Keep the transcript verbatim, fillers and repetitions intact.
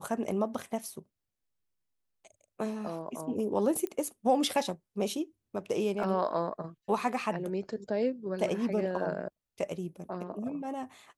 دخان المطبخ نفسه. آه اه اسمه اه ايه والله نسيت اسمه، هو مش خشب ماشي مبدئيا يعني، اه اه اه هو حاجة حادة ألوميتد طيب ولا تقريبا، اه حاجة؟ تقريبا اه اه المهم انا